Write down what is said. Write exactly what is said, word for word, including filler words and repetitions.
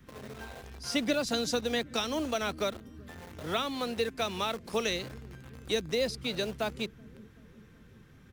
शीघ्र संसद में कानून बनाकर राम मंदिर का मार्ग खोले, यह देश की जनता की